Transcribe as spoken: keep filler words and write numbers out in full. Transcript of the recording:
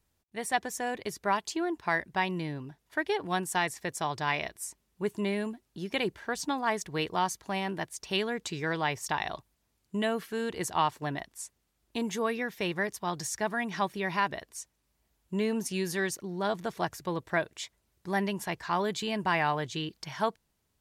This episode is brought to you in part by Noom. Forget one-size-fits-all diets. With Noom, you get a personalized weight loss plan that's tailored to your lifestyle. No food is off-limits. Enjoy your favorites while discovering healthier habits. Noom's users love the flexible approach, blending psychology and biology to help